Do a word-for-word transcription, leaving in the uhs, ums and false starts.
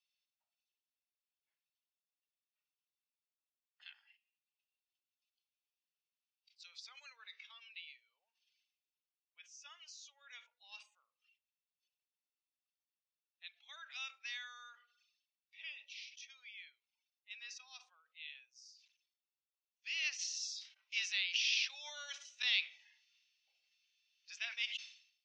Alright. So if someone were to come to you with some sort of offer, and part of their pitch to you in this offer is, this is a sure thing. Does that make